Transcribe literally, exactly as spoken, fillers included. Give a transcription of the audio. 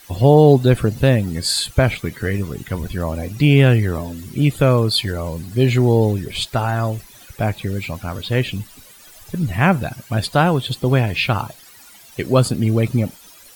a whole different thing, especially creatively. You come with your own idea, your own ethos, your own visual, your style. Back to your original conversation. I didn't have that. My style was just the way I shot. It wasn't me waking up